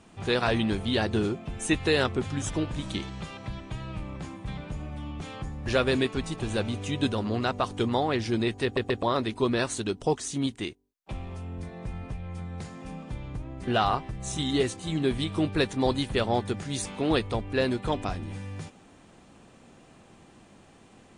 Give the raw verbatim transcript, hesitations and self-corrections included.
Faire à une vie à deux, c'était un peu plus compliqué. J'avais mes petites habitudes dans mon appartement et je n'étais point des commerces de proximité. Là, si est une vie complètement différente puisqu'on est en pleine campagne.